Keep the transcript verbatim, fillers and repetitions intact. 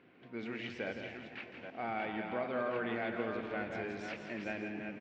This is what she said. Uh, your brother already had those offenses, and then